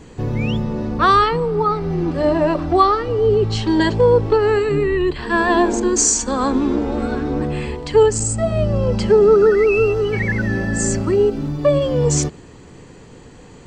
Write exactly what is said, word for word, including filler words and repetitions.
I wonder why each little bird has a someone to sing to, sweet things